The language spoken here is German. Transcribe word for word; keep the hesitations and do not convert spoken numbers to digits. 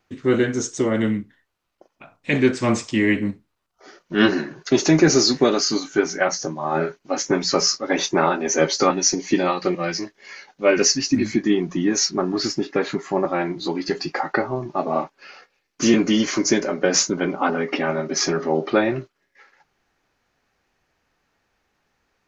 Äquivalent ist zu einem Ende zwanzigjährigen. Mhm. Ich denke, es ist super, dass du so für das erste Mal was nimmst, was recht nah an dir selbst dran ist in vieler Art und Weise. Weil das Wichtige für D und D ist, man muss es nicht gleich von vornherein so richtig auf die Kacke hauen, aber D und D funktioniert am besten, wenn alle gerne ein bisschen Roleplayen.